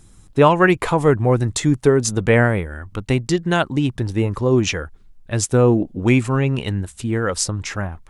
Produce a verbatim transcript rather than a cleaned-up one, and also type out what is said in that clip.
They already covered more than two-thirds of the barrier, but they did not leap into the enclosure, as though wavering in the fear of some trap.